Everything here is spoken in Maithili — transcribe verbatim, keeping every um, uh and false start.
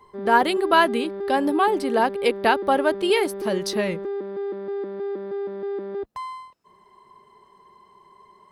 दारिंगबादी कन्धमाल जिलाक एकटा पर्वतीय स्थल छै।